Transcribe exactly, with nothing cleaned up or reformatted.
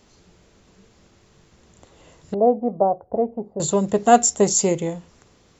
леди баг третий сезон пятнадцатая серия